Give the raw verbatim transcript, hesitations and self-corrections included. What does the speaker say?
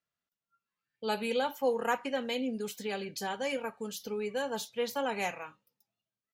La vila fou ràpidament industrialitzada i reconstruïda després de la guerra.